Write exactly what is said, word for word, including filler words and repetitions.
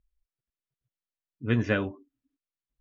ונזהו.